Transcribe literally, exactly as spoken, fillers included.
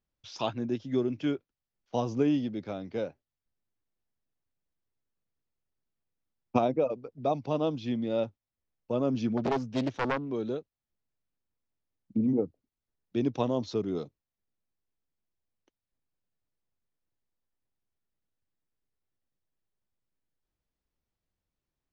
sahnedeki görüntü fazla iyi gibi kanka. Kanka ben Panamcıyım ya. Panamcıyım. O biraz deli falan böyle. Bilmiyorum. Beni Panam sarıyor.